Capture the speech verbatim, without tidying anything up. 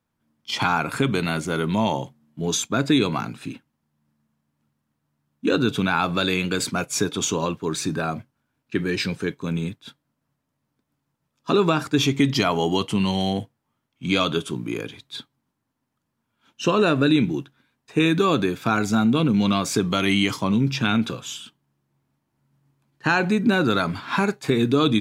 چرخه به نظر ما مثبت یا منفی؟ یادتونه اول این قسمت سه تا سوال پرسیدم که بهشون فکر کنید؟ حالا وقتشه که جواباتون رو یادتون بیارید. سوال اول این بود: تعداد فرزندان مناسب برای یه خانم چند تاست؟ تردید ندارم هر تعدادی